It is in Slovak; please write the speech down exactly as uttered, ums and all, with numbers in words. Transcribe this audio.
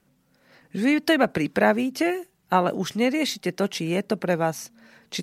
Vy to iba pripravíte, ale už neriešite to, či je to pre vás, či